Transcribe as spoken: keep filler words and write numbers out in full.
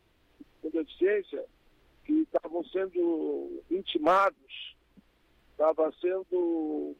com deficiência que estavam sendo intimados, estava sendo